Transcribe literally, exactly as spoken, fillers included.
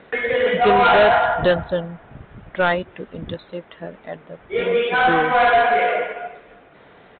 Gilbert Johnson tried to intercept her at the pit door.